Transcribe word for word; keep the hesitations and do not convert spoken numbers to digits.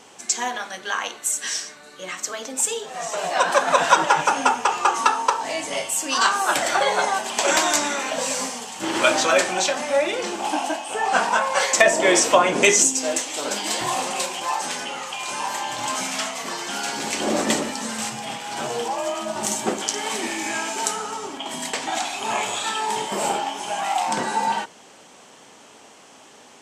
turn on the lights. You'll have to wait and see. Is it sweet? Well, shall I open the champagne? Tesco's finest.